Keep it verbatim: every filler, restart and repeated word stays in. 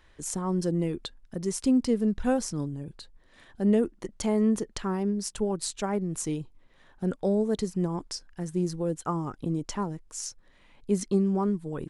It sounds a note, a distinctive and personal note, a note that tends at times towards stridency, and all that is not, as these words are in italics, is in one voice,